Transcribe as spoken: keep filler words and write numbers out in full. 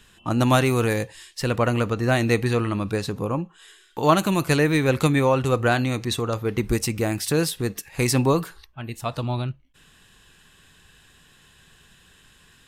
அந்த மாதிரி ஒரு சில படங்களை பற்றி தான் இந்த எபிசோடில் நம்ம பேச போகிறோம். வணக்கம் மக்களே, we welcome you all to a brand new episode of Vetti Pechi Gangsters with Heisenberg and it's Atha Mohan.